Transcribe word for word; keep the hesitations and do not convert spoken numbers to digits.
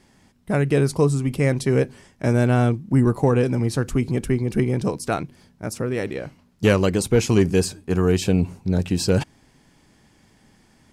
kind of get as close as we can to it, and then uh, we record it, and then we start tweaking it, tweaking it, tweaking it until it's done. That's sort of the idea. Yeah, like especially this iteration, like you said.